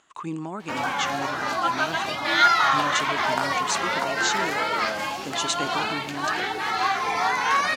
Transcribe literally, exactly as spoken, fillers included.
Queen Morgan mentioned Martha, and when she heard Queen Martha speak about Sheila, then she spake openhand.